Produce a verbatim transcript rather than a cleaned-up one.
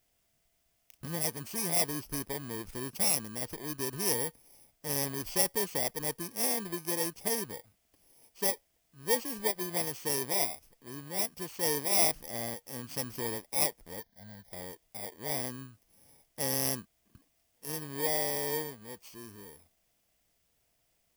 And then I can see how these people move through time, and that's what we did here. And we set this up, and at the end we get a table. So this is what we want to save off. We want to save off uh, in some sort of output. I'm going to call it out one. And in row, let's see here.